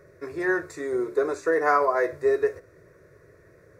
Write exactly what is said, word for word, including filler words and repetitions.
I'm here to demonstrate how I did